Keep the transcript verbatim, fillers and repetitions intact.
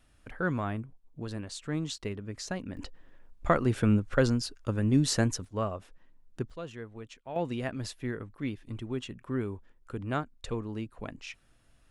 but her mind was in a strange state of excitement, partly from the presence of a new sense of love, the pleasure of which all the atmosphere of grief into which it grew could not totally quench.